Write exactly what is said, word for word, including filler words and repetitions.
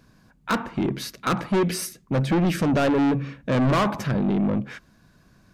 abhebst. Abhebst natürlich von deinen äh, Marktteilnehmern.